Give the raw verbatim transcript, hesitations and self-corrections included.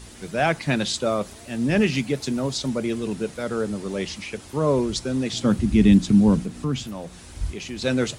that kind of stuff. And then as you get to know somebody a little bit better and the relationship grows, then they start to get into more of the personal issues. And there's